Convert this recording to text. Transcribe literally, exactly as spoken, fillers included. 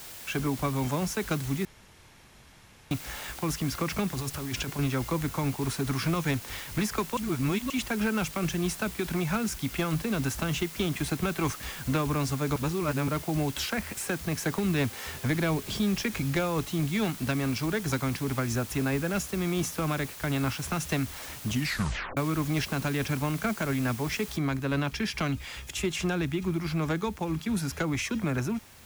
Przybył Paweł Wąsek, a dwudziestego polskim skoczkom pozostał jeszcze poniedziałkowy konkurs drużynowy. Blisko podbił dziś także nasz panczynista Piotr Michalski, piąty na dystansie pięćset metrów. Do brązowego bazula brakło mu trzech setnych sekundy. Wygrał Chińczyk Gao Tingyu. Damian Żurek zakończył rywalizację na jedenastym miejscu, a Marek Kania na szesnastym. Dziś grały również Natalia Czerwonka, Karolina Bosiek i Magdalena Czyszczoń. W ćwierćfinale biegu drużynowego Polki uzyskały siódmy rezultat.